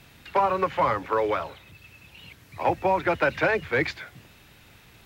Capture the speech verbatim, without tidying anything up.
Spot on the farm for a well. I hope Paul's got that tank fixed.